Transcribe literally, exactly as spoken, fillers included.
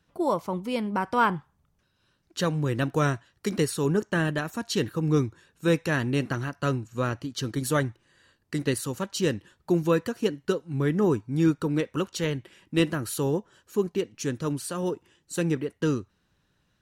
của phóng viên Bá Toàn. Trong mười năm qua, kinh tế số nước ta đã phát triển không ngừng về cả nền tảng hạ tầng và thị trường kinh doanh. Kinh tế số phát triển cùng với các hiện tượng mới nổi như công nghệ blockchain, nền tảng số, phương tiện truyền thông xã hội, doanh nghiệp điện tử,